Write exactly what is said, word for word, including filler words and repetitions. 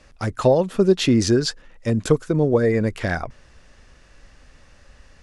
I called for the cheeses and took them away in a cab.